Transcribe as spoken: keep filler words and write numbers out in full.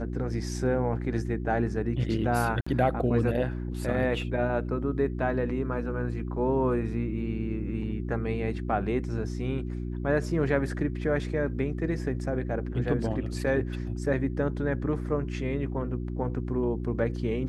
a transição, aqueles detalhes ali que Isso, te dá que dá a cor, coisa, né? O é, que dá todo o detalhe ali, mais ou menos de cores e, e, e também é de paletas, assim. Mas assim, o JavaScript eu acho que é bem interessante, sabe, cara? Porque Muito o JavaScript bom, serve, serve tanto, né, pro front-end quanto, quanto pro, pro back-end.